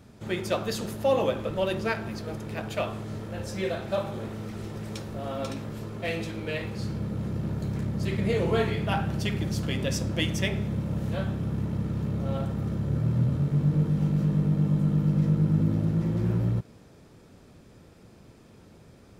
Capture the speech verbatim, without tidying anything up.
Speeds up. This will follow it, but not exactly, so we have to catch up. Let's hear that coupling. Um, engine mix. So you can hear already at that particular speed there's some beating. Yeah. Uh,